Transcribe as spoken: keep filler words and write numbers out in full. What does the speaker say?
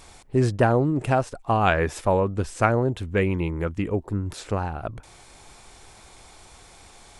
His downcast eyes followed the silent veining of the oaken slab.